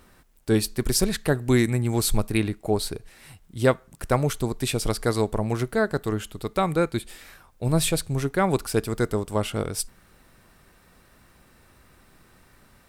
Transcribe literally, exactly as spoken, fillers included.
То есть ты представляешь, как бы на него смотрели косы? Я к тому, что вот ты сейчас рассказывал про мужика, который что-то там, да, то есть у нас сейчас к мужикам, вот, кстати, вот это вот ваша...